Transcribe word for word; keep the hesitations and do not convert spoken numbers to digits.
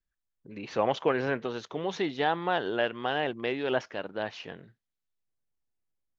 Listo, vamos con esas entonces. ¿Cómo se llama la hermana del medio de las Kardashian?